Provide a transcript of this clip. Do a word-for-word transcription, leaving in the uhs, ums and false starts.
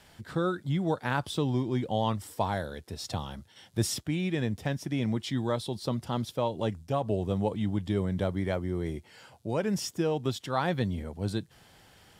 Kurt, you were absolutely on fire at this time. The speed and intensity in which you wrestled sometimes felt like double than what you would do in W W E. What instilled this drive in you? Was it